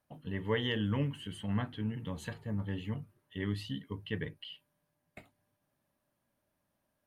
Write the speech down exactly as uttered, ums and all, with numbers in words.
Les voyelles longues se sont maintenues dans certaines régions et aussi au Québec.